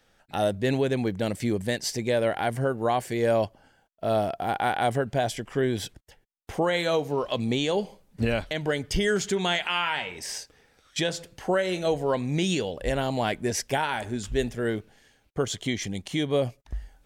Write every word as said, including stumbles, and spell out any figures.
I've been with him. We've done a few events together. I've heard Raphael, uh, I, I've heard Pastor Cruz pray over a meal yeah. and bring tears to my eyes, just praying over a meal. And I'm like, this guy who's been through persecution in Cuba,